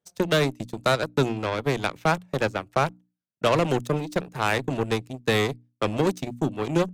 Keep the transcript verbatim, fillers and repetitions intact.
Trước đây thì chúng ta đã từng nói về lạm phát hay là giảm phát. Đó là một trong những trạng thái của một nền kinh tế và mỗi chính phủ mỗi nước